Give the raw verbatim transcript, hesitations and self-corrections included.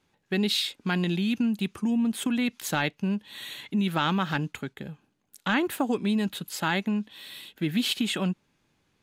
wenn ich meine Lieben die Blumen zu Lebzeiten in die warme Hand drücke. Einfach um ihnen zu zeigen, wie wichtig und